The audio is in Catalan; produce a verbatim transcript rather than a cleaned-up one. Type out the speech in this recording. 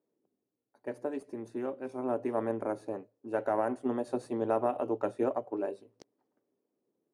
Aquesta distinció és relativament recent, ja que abans només s'assimilava educació a col·legi.